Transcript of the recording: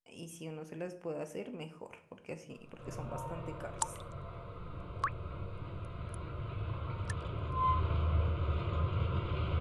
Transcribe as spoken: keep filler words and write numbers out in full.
Y si uno se las puede hacer, mejor, porque así, porque son bastante caras.